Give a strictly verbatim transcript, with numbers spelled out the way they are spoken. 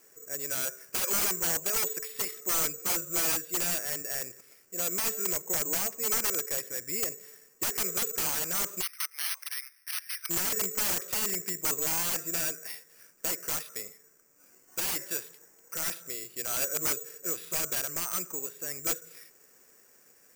And, you know, they're all involved, they're all successful in business, you know, and, and you know, most of them are quite wealthy, whatever the case may be. And here comes this guy, and now it's network marketing, and it's these amazing products changing people's lives, you know, and they crushed me. They just crushed me, you know. It was, it was so bad. And my uncle was saying this,